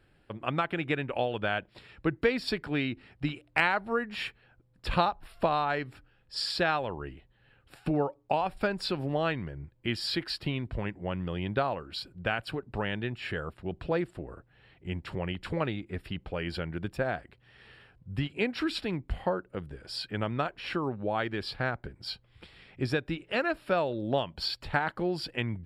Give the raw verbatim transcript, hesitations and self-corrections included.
I'm not going to get into all of that. But basically, the average top five salary for offensive linemen is sixteen point one million dollars. That's what Brandon Scherff will play for in twenty twenty if he plays under the tag. The interesting part of this, and I'm not sure why this happens, is that the N F L lumps tackles and